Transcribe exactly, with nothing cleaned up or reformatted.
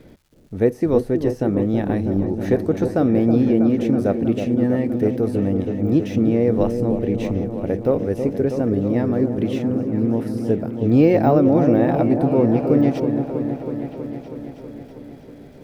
Veci vo svete sa menia a hýbu. Všetko, čo sa mení, je niečím zapričinené k tejto zmene. Nič nie je vlastnou príčinou. Preto veci, ktoré sa menia, majú príčinu mimo seba. Nie je ale možné, aby tu bol nekonečný